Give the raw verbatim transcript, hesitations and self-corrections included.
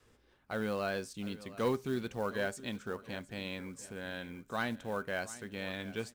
I realized you need to go through the Torghast intro campaigns, then grind Torghast again, just